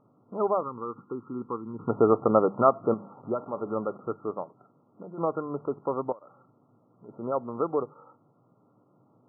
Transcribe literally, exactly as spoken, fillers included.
Ja uważam, że w tej chwili powinniśmy się zastanawiać nad tym, jak ma wyglądać przyszły rząd. Będziemy o tym myśleć po wyborach. Jeśli miałbym wybór,